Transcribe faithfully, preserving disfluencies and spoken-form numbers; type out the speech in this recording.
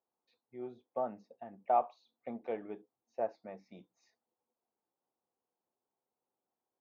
Use buns and tops sprinkled with sesame seeds.